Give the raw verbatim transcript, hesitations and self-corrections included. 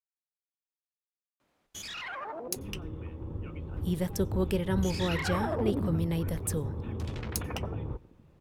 ithatũ kuongerera mũgwanja nĩ ikũmi na ithatũ.